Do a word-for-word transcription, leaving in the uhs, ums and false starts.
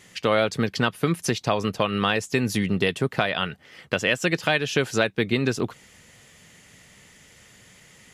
steuert mit knapp fünfzigtausend Tonnen Mais den Süden der Türkei an. Das erste Getreideschiff seit Beginn des Ukraine